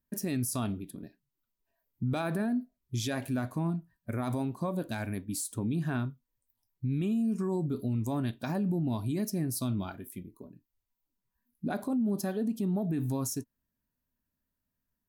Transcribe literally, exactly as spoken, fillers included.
انسان میدونه. بعدن ژاک لاکان روانکاو قرن بیستمی هم میل رو به عنوان قلب و ماهیت انسان معرفی میکنه. لاکان معتقده که ما به واسطه